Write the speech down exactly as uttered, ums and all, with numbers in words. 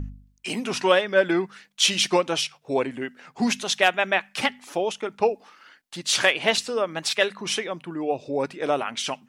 Inden du slår af med at løbe ti sekunders hurtigt løb. Husk, der skal være markant forskel på de tre hastigheder. Man skal kunne se, om du løber hurtigt eller langsomt.